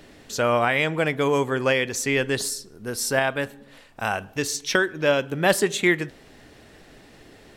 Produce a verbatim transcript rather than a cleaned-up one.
So I am going to go over Laodicea this this Sabbath. Uh, this church, the, the message here to